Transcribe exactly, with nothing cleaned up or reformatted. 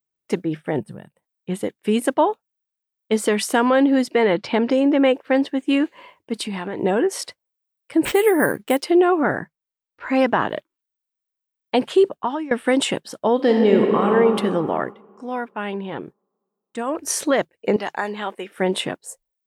to be friends with? Is it feasible? Is there someone who's been attempting to make friends with you, but you haven't noticed? Consider her. Get to know her. Pray about it. And keep all your friendships, old and new, honoring to the Lord, glorifying Him. Don't slip into unhealthy friendships.